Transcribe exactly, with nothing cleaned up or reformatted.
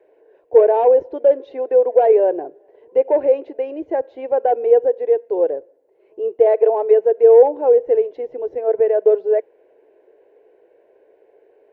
Coral Estudantil de Uruguaiana, decorrente de iniciativa da mesa diretora. Integram a mesa de honra o excelentíssimo senhor vereador José